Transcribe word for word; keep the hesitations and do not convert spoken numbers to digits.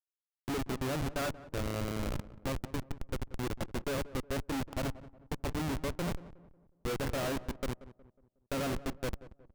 الفيديوهات بتاعت